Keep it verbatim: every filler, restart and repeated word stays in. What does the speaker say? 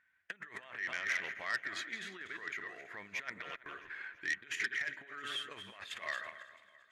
Indravati National Park is easily approachable from Jangdalpur, the district headquarters of Bastar.